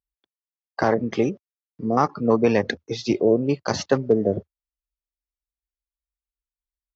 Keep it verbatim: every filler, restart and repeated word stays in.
Currently, Mark Nobilette is the only custom builder.